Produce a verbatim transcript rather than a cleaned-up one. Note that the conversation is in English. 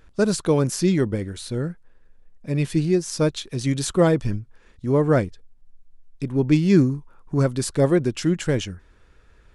Let us go and see your beggar, sir, and if he is such as you describe him, you are right. It will be you who have discovered the true treasure.